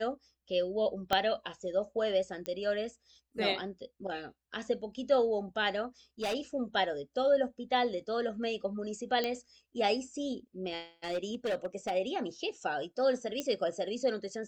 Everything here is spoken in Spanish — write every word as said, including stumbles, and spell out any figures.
que hubo un paro hace dos jueves anteriores, no, sí. ante, bueno, hace poquito hubo un paro, y ahí fue un paro de todo el hospital, de todos los médicos municipales, y ahí sí me adherí, pero porque se adhería a mi jefa, y todo el servicio, dijo, el servicio de nutrición